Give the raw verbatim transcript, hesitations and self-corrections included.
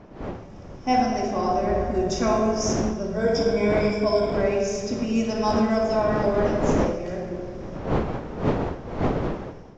Heavenly Father, who chose the Virgin Mary, full of grace, to be the mother of our Lord and Savior,